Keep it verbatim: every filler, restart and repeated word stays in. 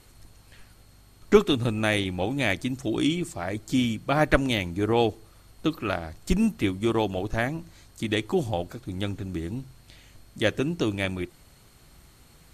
Trước tình hình này, mỗi ngày chính phủ Ý phải chi ba trăm nghìn euro, tức là chín triệu euro mỗi tháng, chỉ để cứu hộ các thuyền nhân trên biển. Và tính từ ngày mười